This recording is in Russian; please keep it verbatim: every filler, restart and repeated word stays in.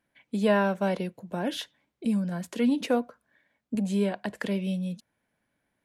Я Варя Кубаш, и у нас тройничок, где откровение